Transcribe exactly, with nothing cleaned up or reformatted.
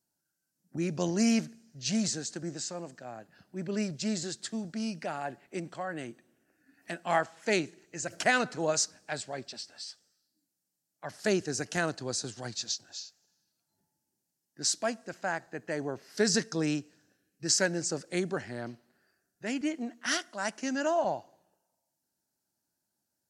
We believe Jesus to be the Son of God. We believe Jesus to be God incarnate. And our faith is accounted to us as righteousness. Our faith is accounted to us as righteousness. Despite the fact that they were physically descendants of Abraham, they didn't act like him at all.